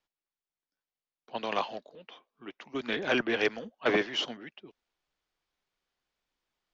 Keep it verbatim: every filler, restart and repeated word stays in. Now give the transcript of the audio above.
Pendant la rencontre, le Toulonnais Albert Raymond avait vu son but.